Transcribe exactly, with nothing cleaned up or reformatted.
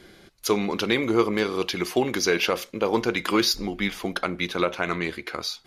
Zum Unternehmen gehören mehrere Telefongesellschaften, darunter die größten Mobilfunkanbieter Lateinamerikas.